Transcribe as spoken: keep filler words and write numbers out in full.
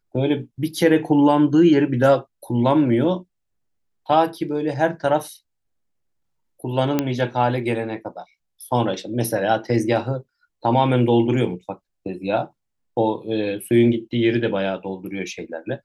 Böyle bir kere kullandığı yeri bir daha kullanmıyor. Ta ki böyle her taraf kullanılmayacak hale gelene kadar. Sonra işte mesela tezgahı tamamen dolduruyor, mutfak tezgahı. O e, suyun gittiği yeri de bayağı dolduruyor şeylerle.